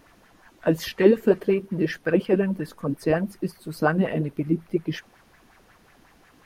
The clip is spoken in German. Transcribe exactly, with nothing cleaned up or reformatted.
Als stellvertretende Sprecherin des Konzerns ist Susanne eine beliebte Gesprächspartnerin.